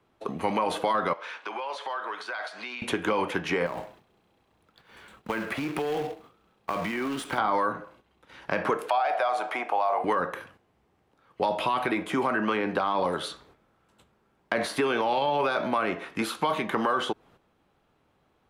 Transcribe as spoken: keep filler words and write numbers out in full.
from Wells Fargo. The Wells Fargo execs need to go to jail. When people abuse power and put five thousand people out of work while pocketing two hundred million dollars and stealing all that money, these fucking commercials